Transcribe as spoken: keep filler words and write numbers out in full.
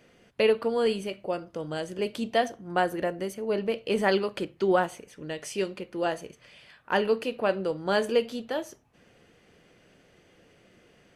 Pero como dice, cuanto más le quitas, más grande se vuelve. Es algo que tú haces, una acción que tú haces. Algo que cuando más le quitas,